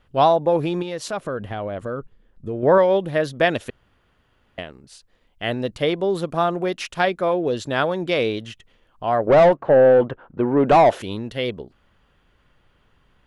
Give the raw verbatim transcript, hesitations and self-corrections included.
While Bohemia suffered, however, the world has benefited, and the tables upon which Tycho was now engaged are well called the Rudolphine tables.